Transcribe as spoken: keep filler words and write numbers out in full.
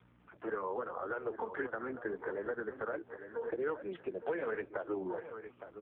Pero bueno, hablando concretamente del calendario electoral, creo que, que no puede haber estas dudas.